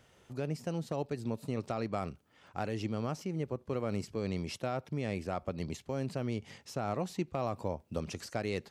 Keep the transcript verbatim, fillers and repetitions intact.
Afganistanu sa opäť zmocnil Taliban a režim masívne podporovaný Spojenými štátmi a ich západnými spojencami sa rozsypal ako domček z kariet.